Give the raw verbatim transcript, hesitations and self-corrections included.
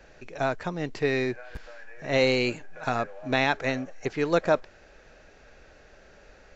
uh, come into a uh, map, and if you look up